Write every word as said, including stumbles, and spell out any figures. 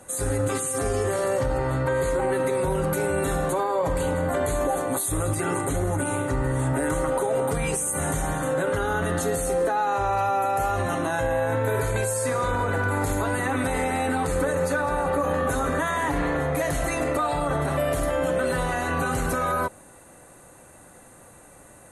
Senti stile, non di molti né pochi, ma solo di alcuni. È una conquista, è una necessità, non è per missione, ma nemmeno per gioco. Non è che ti importa, non è tanto.